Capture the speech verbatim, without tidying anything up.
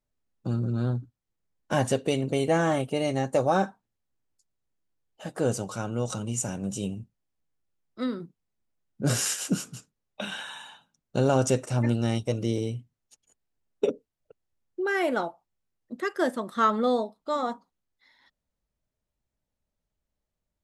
อืมอาจจะเป็นไปได้ก็ได้นะแต่ว่าถ้าเกิดสงครามโลกครั้งที่สามจริงอืมๆแล้วเราจะทำยังไงกันดีไม่หรอกถ้าเกิดสงครามโลกก็